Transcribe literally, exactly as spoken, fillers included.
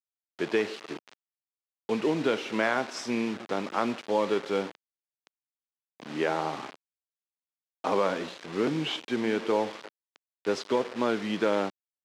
bedächtig und unter Schmerzen dann antwortete, ja, aber ich wünschte mir doch, dass Gott mal wieder